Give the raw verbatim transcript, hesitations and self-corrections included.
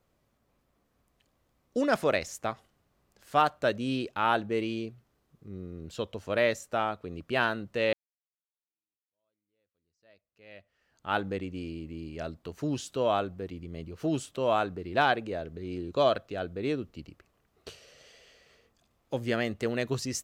Una foresta fatta di alberi, mh, sottoforesta, quindi piante, foglie secche, alberi di, di alto fusto, alberi di medio fusto, alberi larghi, alberi corti, alberi di tutti i tipi. Ovviamente un ecosistema